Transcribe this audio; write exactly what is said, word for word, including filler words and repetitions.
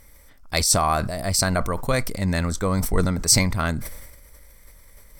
I saw that I signed up real quick and then was going for them at the same time.